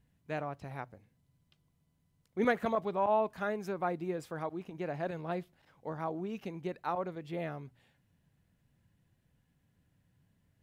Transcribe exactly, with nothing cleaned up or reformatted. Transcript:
that ought to happen. We might come up with all kinds of ideas for how we can get ahead in life or how we can get out of a jam.